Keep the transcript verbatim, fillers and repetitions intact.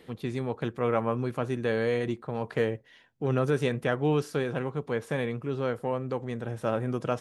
muchísimo que el programa es muy fácil de ver y como que uno se siente a gusto y es algo que puedes tener incluso de fondo mientras estás haciendo otras